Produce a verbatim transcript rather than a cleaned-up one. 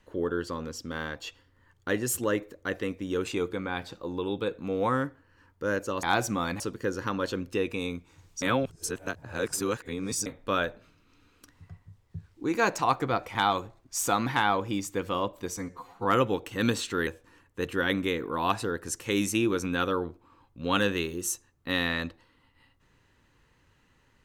quarters on this match. I just liked, I think, the Yoshioka match a little bit more, but that's also asthma, and also because of how much I'm digging. But we gotta talk about how somehow he's developed this incredible chemistry with the Dragon Gate roster, because K Z was another one of these, and